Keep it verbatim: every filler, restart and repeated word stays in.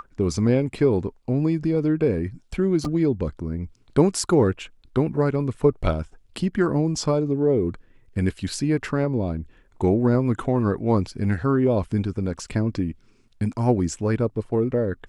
There was a man killed only the other day through his wheel buckling. Don't scorch, don't ride on the footpath, keep your own side of the road, and if you see a tram line, go round the corner at once and hurry off into the next county, and always light up before dark.